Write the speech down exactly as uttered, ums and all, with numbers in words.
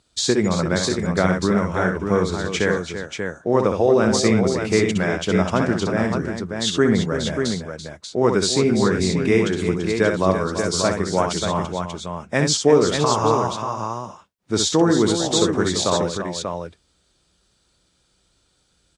sitting on a Mexican guy Bruno hired to pose as a chair. Or the whole end scene with the cage match and the hundreds of angry, screaming rednecks. Or the scene where he engages with his dead lover as the psychic watches on. End spoilers, ha ha. The story was also pretty solid.